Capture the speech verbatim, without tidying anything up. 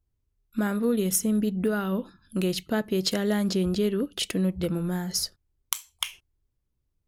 Manvuuli esimbiddwawo ng'ekipaapi ekya langi enjeru kitunudde mu maaso.